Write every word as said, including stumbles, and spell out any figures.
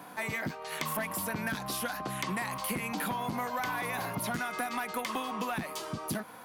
Frank Sinatra, Nat King Cole, Mariah. Turn out that Michael Bublé. Turn